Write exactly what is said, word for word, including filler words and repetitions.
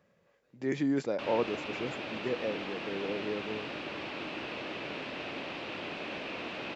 They actually use like all the social media apps that that were available